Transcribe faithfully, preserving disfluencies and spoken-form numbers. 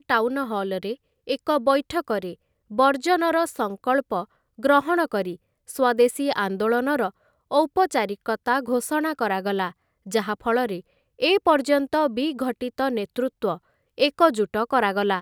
ଟାଉନହଲରେ ଏକ ବୈଠକରେ ବର୍ଜନର ସଂକଳ୍ପ ଗ୍ରହଣ କରି ସ୍ୱଦେଶୀ ଆନ୍ଦୋଳନର ଔପଚାରିକତା ଘୋଷଣା କରାଗଲା, ଯାହା ଫଳରେ ଏ ପର୍ଯ୍ୟନ୍ତ ବିଘଟିତ ନେତୃତ୍ୱ ଏକଜୁଟ କରାଗଲା ।